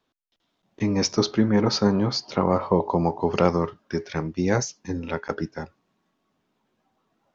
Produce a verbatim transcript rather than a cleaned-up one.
En estos primeros años trabajó como cobrador de tranvías en la capital.